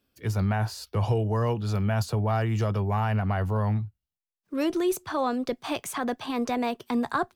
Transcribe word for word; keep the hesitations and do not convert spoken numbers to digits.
is a mess. The whole world is a mess, so why do you draw the line at my room? Rudely's poem depicts how the pandemic and the